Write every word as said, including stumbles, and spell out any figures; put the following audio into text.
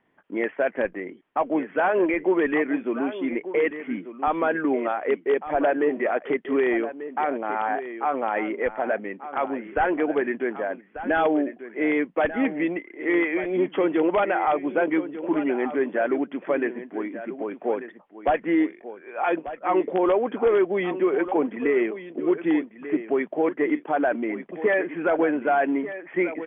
ngeSaturday akuzange kube le resolution ethi amalunga eParliament akhethiweyo anga angayi eParliament akuzange kube lento enjalo now eh but even ngitsho nje ngubana akuzange kukhulunywe ngento enjalo ukuthi kufanele siboycott but angikholwa ukuthi kube kuyinto eqondileyo ukuthi siboycott iParliament siza kwenzani